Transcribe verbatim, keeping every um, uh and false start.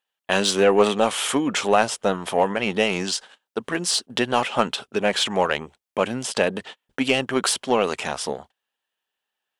As there was enough food to last them for many days, the prince did not hunt the next morning, but instead began to explore the castle.